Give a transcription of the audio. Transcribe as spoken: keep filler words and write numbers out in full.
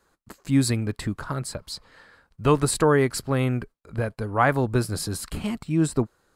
fusing the two concepts. Though the story explained that the rival businesses can't use the